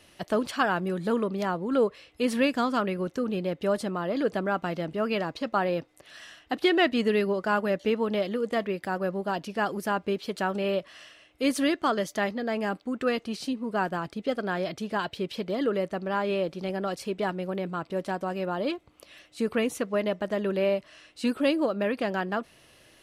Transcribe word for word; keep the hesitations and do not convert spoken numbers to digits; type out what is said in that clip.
အသုံးချတာမျိုးလုပ်လို့မရဘူးလို့အစ္စရေးခေါင်းဆောင်တွေကိုသူ့အနေနဲ့ပြောချင်ပါတယ်လို့သမ္မတဘိုင်ဒန်ပြောခဲ့တာဖြစ်ပါတယ်အပြစ်မဲ့ပြည်သူတွေကိုအကာအကွယ်ပေးဖို့နဲ့လူအသက်တွေကာကွယ်ဖို့ကအဓိကဦးစားပေးဖြစ်ကြောင်းနဲ့အစ္စရေး-ပါလက်စတိုင်းနှစ်နိုင်ငံပူးတွဲတည်ရှိမှုကသာဒီပြဿနာရဲ့အဓိကအဖြစ်ဖြစ်တယ်လို့လည်းသမ္မတရဲ့ဒီနိုင်ငံတော်အခြေပြမိန့်ခွန်းထဲမှာပြောကြားသွားခဲ့ပါတယ်။ယူကရိန်းစစ်ပွဲနဲ့ပတ်သက်လို့လည်းယူကရိန်းကိုအမေရိကန်ကနောက်